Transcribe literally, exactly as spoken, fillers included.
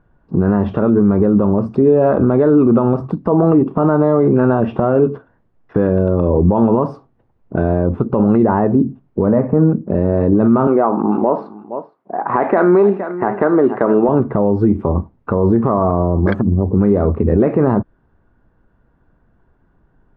ان انا هشتغل بالمجال ده مصري. المجال ده مصري التمريض، فانا ناوي ان انا اشتغل في بره مصر آه، في التمريض عادي. ولكن آه، لما ارجع مصر هكمل هكمل كمبرمج كوظيفة كوظيفة مثلا حكومية او كده، لكن